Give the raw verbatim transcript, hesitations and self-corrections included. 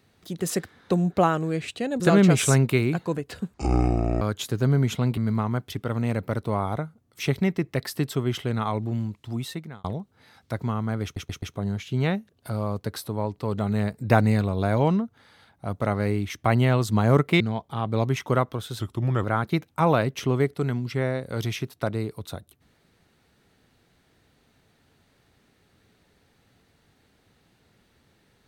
Vrátíte se k tomu plánu ještě? Nebo čtete mi myšlenky. A covid? Čtete mi myšlenky. My máme připravený repertoár. Všechny ty texty, co vyšly na album Tvůj signál, tak máme ve španělštině. Textoval to Daniel Leon, pravej Španěl z Majorky. No a byla by škoda prostě se k tomu nevrátit, ale člověk to nemůže řešit tady odsaď.